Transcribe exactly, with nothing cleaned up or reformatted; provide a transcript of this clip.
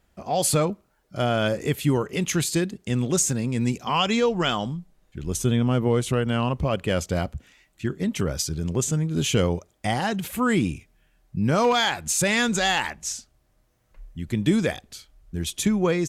Also, uh, if you are interested in listening in the audio realm, if you're listening to my voice right now on a podcast app, if you're interested in listening to the show ad-free, no ads, sans ads, you can do that. There's two ways